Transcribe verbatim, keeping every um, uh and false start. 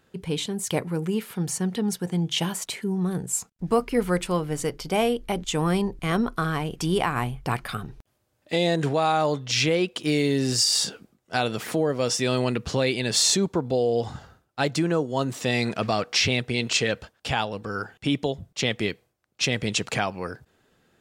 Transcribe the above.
Patients get relief from symptoms within just two months. Book your virtual visit today at join midi dot com. And while Jake is, out of the four of us, the only one to play in a Super Bowl, I do know one thing about championship caliber people, champion, championship caliber